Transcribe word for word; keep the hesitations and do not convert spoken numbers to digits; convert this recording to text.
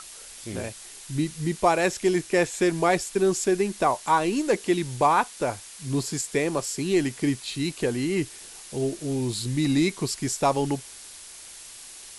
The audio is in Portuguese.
né? Me, me parece que ele quer ser mais transcendental. Ainda que ele bata no sistema, assim, ele critique ali o, os milicos que estavam no